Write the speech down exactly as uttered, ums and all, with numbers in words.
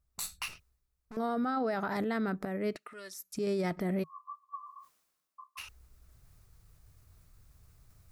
Ng'o ma weko alama pa Red Cross tye yata rec?